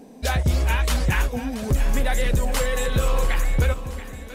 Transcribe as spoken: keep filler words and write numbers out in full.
La I A I A U, mira que tú eres loca, pero